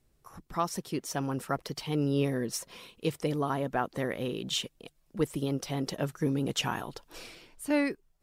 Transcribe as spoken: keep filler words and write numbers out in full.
prosecute someone for up to ten years if they lie about their age with the intent of grooming a child. So